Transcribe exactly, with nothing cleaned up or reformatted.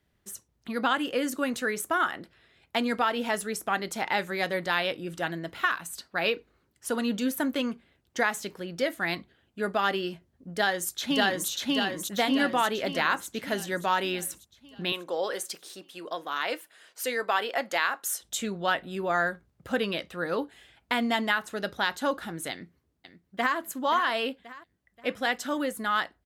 your body is going to respond. And your body has responded to every other diet you've done in the past, right? So when you do something drastically different, your body does change, does change. Does, then does, your body change, adapts because does, your body's does, main goal is to keep you alive. So your body adapts to what you are putting it through. And then that's where the plateau comes in. That's why that, that, that, a plateau is not